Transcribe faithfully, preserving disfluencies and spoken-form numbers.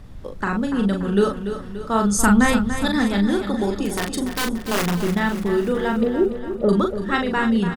tám mươi nghìn đồng một lượng. Còn sáng nay, Ngân hàng Nhà nước công bố tỷ giá trung tâm của đồng Việt Nam với đô la Mỹ ở mức hai mươi ba nghìn